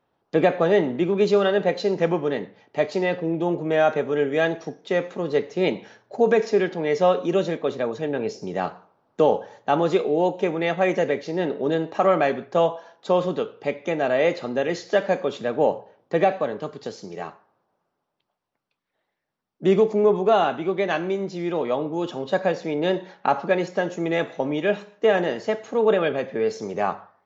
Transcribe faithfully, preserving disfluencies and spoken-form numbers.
백악관은 미국이 지원하는 백신 대부분은 백신의 공동 구매와 배분을 위한 국제 프로젝트인 코백스를 통해서 이뤄질 것이라고 설명했습니다. 또 나머지 오억 개분의 화이자 백신은 오는 팔월 말부터 저소득 백 개 나라에 전달을 시작할 것이라고 백악관은 덧붙였습니다. 미국 국무부가 미국의 난민 지위로 영구 정착할 수 있는 아프가니스탄 주민의 범위를 확대하는 새 프로그램을 발표했습니다.